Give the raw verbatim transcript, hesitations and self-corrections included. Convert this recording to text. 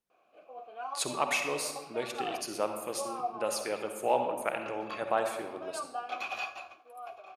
Zum Abschluss möchte ich zusammenfassen, dass wir Reformen und Veränderungen herbeiführen müssen.